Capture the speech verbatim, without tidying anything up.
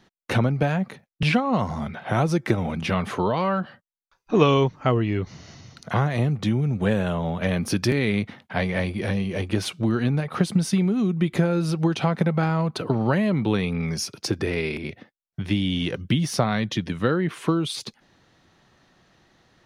coming back, John. How's it going, John Farrar? Hello, how are you? I am doing well, and today I, I, I, I guess we're in that Christmassy mood because we're talking about Ramblings today, the B-side to the very first